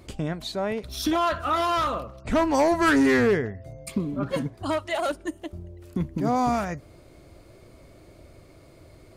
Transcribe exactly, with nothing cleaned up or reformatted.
campsite? Shut up! Come over here! Okay. Calm down. God.